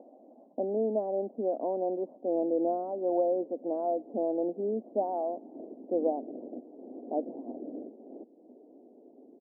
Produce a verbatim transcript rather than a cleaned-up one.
And lean not into your own understanding. In all your ways acknowledge him, and he shall direct thy path.